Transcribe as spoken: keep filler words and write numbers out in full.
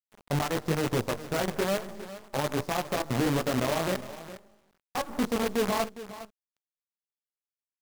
हमारे चैनल को सब्सक्राइब करें और साथ साथ बेल बटन दबा दें। अब कुछ समय के बाद